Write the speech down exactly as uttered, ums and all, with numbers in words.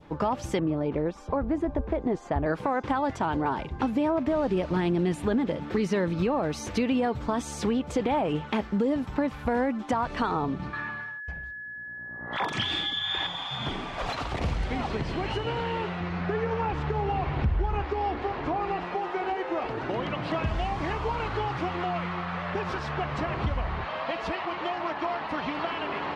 golf simulators, or visit the fitness center for a Peloton ride. Availability at Langham is limited. Reserve your Studio Plus suite today at live preferred dot com. Beasley switching in. The U S go up. What a goal from Carlos Bocanegra. Lloyd will try a long hit. What a goal from Lloyd. This is spectacular. It's hit with no regard for humanity.